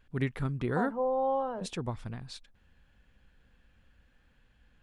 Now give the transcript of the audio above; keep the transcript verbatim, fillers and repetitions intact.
Would you come, dear? Mister Boffin asked.